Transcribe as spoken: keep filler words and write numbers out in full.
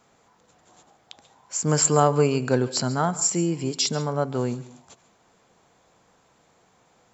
смысловые галлюцинации вечно молодой